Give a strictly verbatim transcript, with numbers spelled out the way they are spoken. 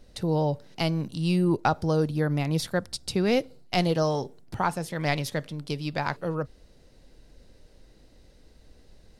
tool and you upload your manuscript to it, and it'll process your manuscript and give you back a report.